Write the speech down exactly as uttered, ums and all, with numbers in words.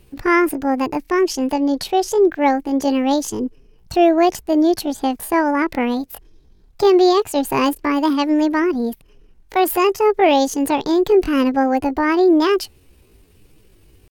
possible that the functions of nutrition, growth, and generation, through which the nutritive soul operates, can be exercised by the heavenly bodies, for such operations are incompatible with a body naturally